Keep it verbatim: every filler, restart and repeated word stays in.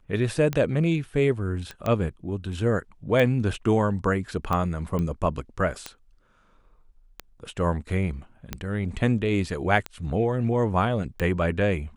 It is said that many favors of it will desert when the storm breaks upon them from the public press. The storm came, and during ten days it waxed more and more violent day by day.